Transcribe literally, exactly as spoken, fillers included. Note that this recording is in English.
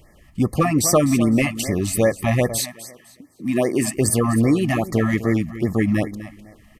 you're playing so many matches that perhaps, you know, is, is there a need after every every match